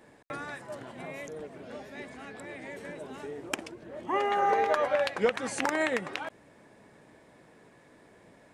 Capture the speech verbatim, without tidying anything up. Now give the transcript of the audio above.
You have to swing.